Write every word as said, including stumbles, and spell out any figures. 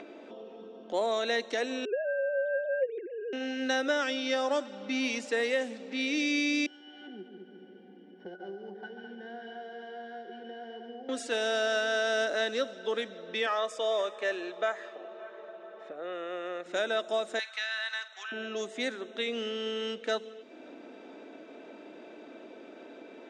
قال كلا إن معي ربي سيهدين فأوحينا إلى موسى أن اضرب بعصاك البحر فانفلق فكان كل فرق كالطير